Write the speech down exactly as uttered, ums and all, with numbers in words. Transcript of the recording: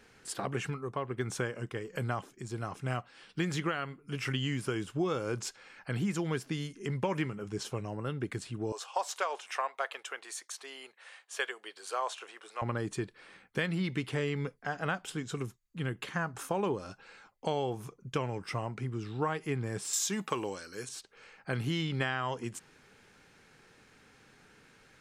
establishment Republicans say, okay, enough is enough. Now, Lindsey Graham literally used those words, and he's almost the embodiment of this phenomenon because he was hostile to Trump back in twenty sixteen, said it would be a disaster if he was nominated. Then he became an absolute sort of, you know, camp follower of Donald Trump. He was right in there, super loyalist, and he now, it's